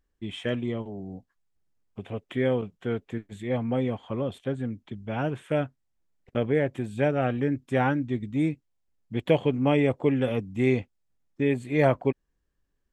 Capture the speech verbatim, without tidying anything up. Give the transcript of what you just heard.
شالية و- وتحطيها وتسقيها مية وخلاص. لازم تبقى عارفة طبيعة الزرعة اللي انت عندك دي بتاخد مية كل قد ايه، تسقيها كل